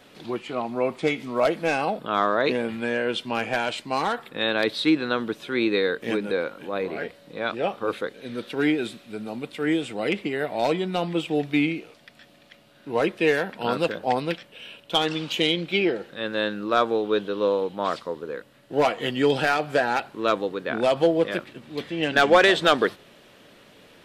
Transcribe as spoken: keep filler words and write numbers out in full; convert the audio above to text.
which I'm rotating right now. All right. And there's my hash mark. And I see the number three there and with the, the lighting. Right. Yeah, yeah, perfect. And the three is the number three is right here. All your numbers will be right there on okay. the on the timing chain gear. And then level with the little mark over there. Right, and you'll have that level with that. Level with yeah. the with the engine. Now, what is number?